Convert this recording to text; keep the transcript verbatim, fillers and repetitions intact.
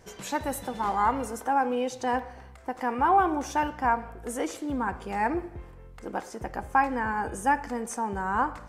Przetestowałam. Została mi jeszcze taka mała muszelka ze ślimakiem. Zobaczcie, taka fajna, zakręcona.